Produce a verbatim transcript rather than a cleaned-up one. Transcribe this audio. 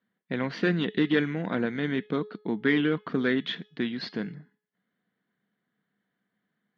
Elle enseigne également à la même époque au Baylor College de Houston.